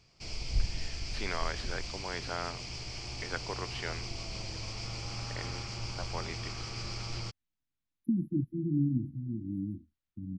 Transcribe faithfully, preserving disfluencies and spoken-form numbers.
Sí, no, a veces hay como esa, esa corrupción en la política.